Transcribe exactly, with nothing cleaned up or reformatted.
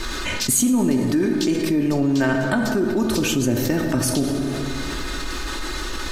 Si l'on est deux et que l'on a un peu autre chose à faire parce qu'on